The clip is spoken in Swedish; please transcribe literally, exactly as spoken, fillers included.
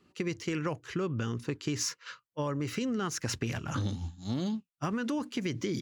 åker vi till rockklubben för Kiss Army Finland ska spela. Mm. Ja, men då åker vi dit.